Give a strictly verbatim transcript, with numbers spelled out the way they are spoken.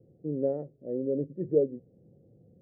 ensinar ainda no episódio